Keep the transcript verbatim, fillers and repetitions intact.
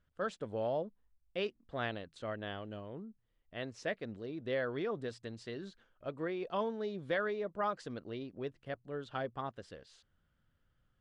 First of all, eight planets are now known, and secondly, their real distances agree only very approximately with Kepler's hypothesis.